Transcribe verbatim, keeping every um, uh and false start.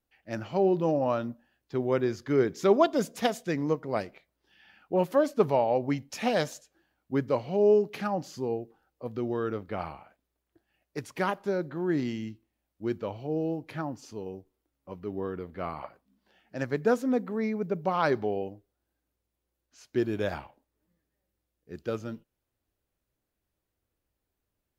and hold on to what is good. So what does testing look like? Well, first of all, we test with the whole counsel of the Word of God. It's got to agree with the whole counsel of the Word of God. And if it doesn't agree with the Bible, spit it out. It doesn't